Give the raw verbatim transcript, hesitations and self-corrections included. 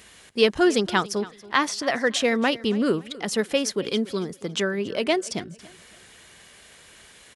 The opposing counsel asked that her chair might be moved as her face would influence the jury against him.